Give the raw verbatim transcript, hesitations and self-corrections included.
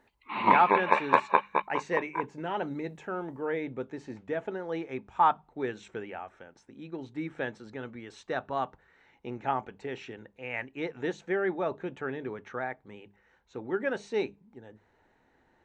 The offense is, I said, it's not a midterm grade, but this is definitely a pop quiz for the offense. The Eagles' defense is going to be a step up in competition, and it this very well could turn into a track meet. So we're going to see, you know,